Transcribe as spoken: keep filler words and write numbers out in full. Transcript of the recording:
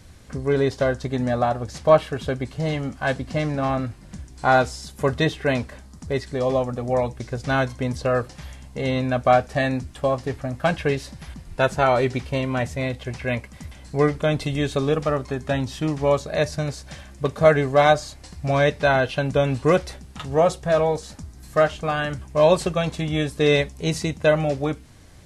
really started to give me a lot of exposure. So I became I became known as for this drink basically all over the world, because now it's being served in about ten, twelve different countries. That's how it became my signature drink. We're going to use a little bit of the Dainshu Rose Essence, Bacardi Ras, Moet Chandon Brut, rose petals, fresh lime. We're also going to use the Easy Thermal Whip